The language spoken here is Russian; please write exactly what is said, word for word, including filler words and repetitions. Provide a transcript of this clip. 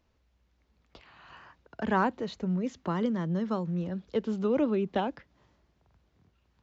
рад что мы спали на одной волне это здорово и так